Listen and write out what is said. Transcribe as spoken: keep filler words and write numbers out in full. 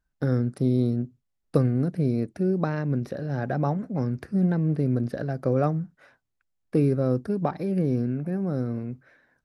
Ờ, thì tuần á thì thứ ba mình sẽ là đá bóng, còn thứ năm thì mình sẽ là cầu lông. Tùy vào thứ bảy thì nếu mà